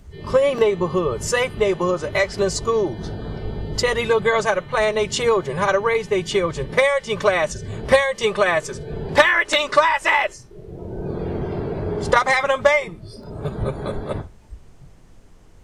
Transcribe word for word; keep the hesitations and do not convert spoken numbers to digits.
Clean neighborhoods, safe neighborhoods, and excellent schools. Tell these little girls how to plan their children, how to raise their children. Parenting classes, parenting classes, parenting classes! Stop having them babies.